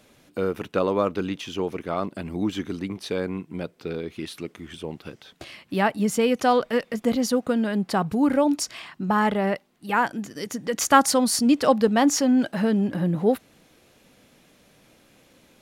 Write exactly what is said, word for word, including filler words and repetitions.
uh, vertellen waar de liedjes over gaan en hoe ze gelinkt zijn met uh, geestelijke gezondheid. Ja, je zei het al, uh, er is ook een, een taboe rond, maar uh, ja, het, het staat soms niet op de mensen hun, hun hoofd.